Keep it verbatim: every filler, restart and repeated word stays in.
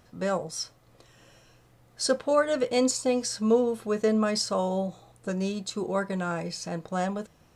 bills. Supportive instincts move within my soul, the need to organize and plan with